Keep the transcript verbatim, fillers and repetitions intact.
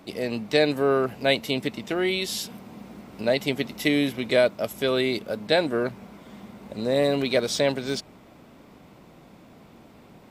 In Denver nineteen fifty-threes, nineteen fifty-twos we got a Philly, a Denver, and then we got a San Francisco.